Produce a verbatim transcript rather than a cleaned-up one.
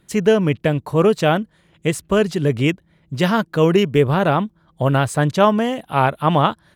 ᱥᱟᱫᱟᱥᱤᱫᱟᱹ ᱢᱤᱫᱴᱟᱝ ᱠᱷᱚᱨᱚᱪ ᱟᱱ ᱥᱯᱟᱨᱡ ᱞᱟᱹᱜᱤᱫ ᱡᱟᱦᱟᱸ ᱠᱟᱹᱣᱰᱤ ᱵᱮᱵᱷᱟᱨᱟᱢ ᱚᱱᱟ ᱥᱟᱧᱪᱟᱣ ᱢᱮ ᱟᱨ ᱟᱢᱟᱜ